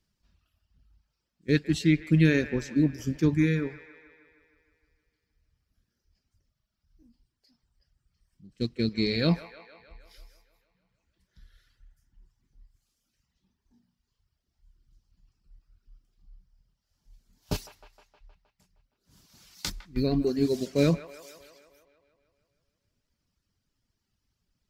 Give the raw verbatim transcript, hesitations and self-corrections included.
내 뜻이 그녀의 것이. 이거 무슨 격이에요? 목적격이에요? 이거 한번 읽어볼까요?